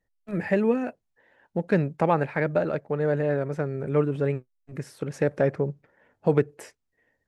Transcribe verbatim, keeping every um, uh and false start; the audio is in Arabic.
حلوه. ممكن طبعا الحاجات بقى الايقونيه بقى اللي هي مثلا لورد اوف ذا رينجز الثلاثيه بتاعتهم، هوبت،